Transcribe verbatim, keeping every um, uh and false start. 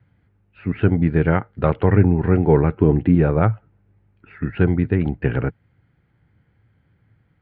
Zuzenbidera datorren hurrengo olatu handia da zuzenbide integrazioa.